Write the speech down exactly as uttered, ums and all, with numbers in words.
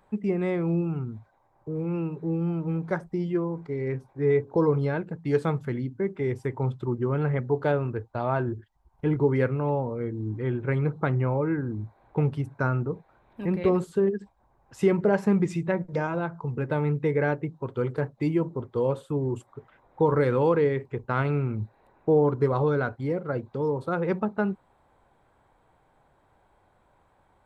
tiene un, un, un, un castillo que es, de colonial, Castillo de San Felipe, que se construyó en las épocas donde estaba el, el gobierno, el, el reino español conquistando. Ok. Entonces, siempre hacen visitas guiadas completamente gratis por todo el castillo, por todos sus c- corredores que están por debajo de la tierra y todo, ¿sabes? Es bastante